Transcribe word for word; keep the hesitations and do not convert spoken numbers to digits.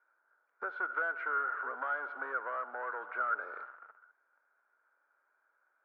This adventure reminds me of our mortal journey.